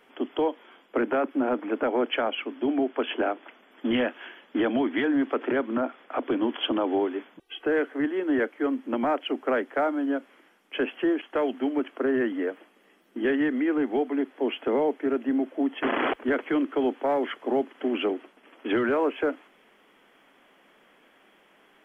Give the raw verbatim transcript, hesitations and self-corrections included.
то прыдатнага для таго часу, думаў пасля. Не, яму вельмі патрэбна апынуцца на волі. З тая хвіліны, як ён намацаў край каменя, часцей стаў думаць пра яе. Яе мілы воблік паўставаў перад ім у куце, як ён калупаў шкроп тузаў. З'яўлялася